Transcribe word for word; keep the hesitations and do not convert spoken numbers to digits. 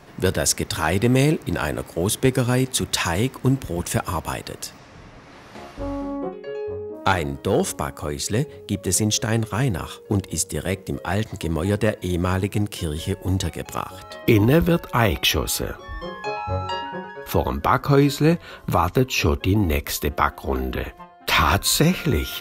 wird das Getreidemehl in einer Großbäckerei zu Teig und Brot verarbeitet. Ein Dorfbackhäusle gibt es in Steinrheinach und ist direkt im alten Gemäuer der ehemaligen Kirche untergebracht. Innen wird eingeschossen. Vor dem Backhäusle wartet schon die nächste Backrunde. Tatsächlich,